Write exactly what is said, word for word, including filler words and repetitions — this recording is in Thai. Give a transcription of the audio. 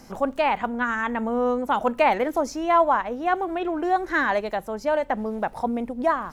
คนแก่ทำงานนะมึงสอนคนแก่เล่นโซเชียลว่ะไอ้เหี้ยมึงไม่รู้เรื่องหาอะไรเกี่ยวกับโซเชียลเลยแต่มึงแบบคอมเมนต์ทุกอย่าง